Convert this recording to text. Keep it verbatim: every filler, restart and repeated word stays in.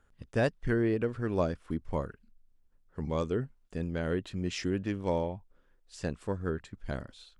At that period of her life we parted. Her mother, then married to Monsieur Duval, sent for her to Paris.